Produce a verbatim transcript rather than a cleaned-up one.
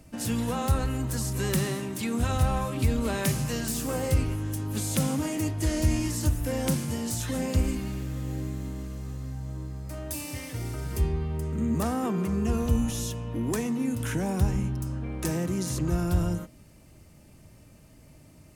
To understand you, how you act this way. For so many days I felt this way. Mommy knows when you cry, Daddy's not